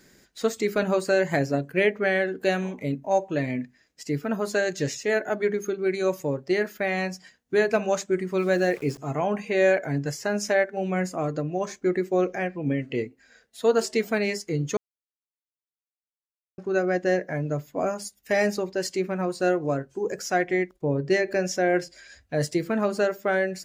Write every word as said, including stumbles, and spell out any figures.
So Stephen Hauser has a great welcome in Auckland. Stephen Hauser just shared a beautiful video for their fans where the most beautiful weather is around here and the sunset moments are the most beautiful and romantic. So the Stephen is enjoying to the weather and the first fans of the Stephen Hauser were too excited for their concerts. As Stephen Hauser fans